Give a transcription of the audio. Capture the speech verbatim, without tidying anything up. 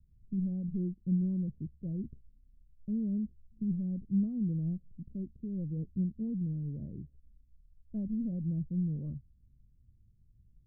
he had his enormous estate, and he had mind enough to take care of it in ordinary ways, but he had nothing more.